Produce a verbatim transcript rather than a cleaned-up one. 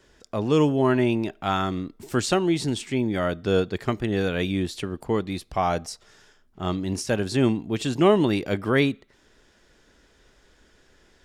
A little warning, um, for some reason, StreamYard, the, the company that I use to record these pods um, instead of Zoom, which is normally a great